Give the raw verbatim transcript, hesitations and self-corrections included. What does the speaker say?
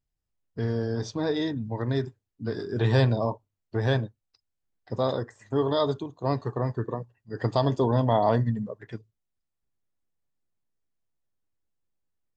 آه، اسمها ايه المغنية دي؟ ل- ريهانة، اه ريهانة. كانت كانت في أغنية قاعدة تقول كرانك كرانك كرانك. كانت عملت أغنية مع عيمي قبل كده.